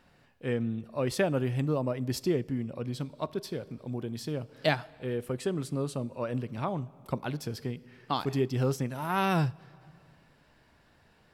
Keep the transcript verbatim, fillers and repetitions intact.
Øhm, og især når det handlede om at investere i byen og ligesom opdatere den og modernisere. Ja. Øh, for eksempel sådan noget som at anlægge en havn kom aldrig til at ske. Nej. Fordi at de havde sådan en, ah,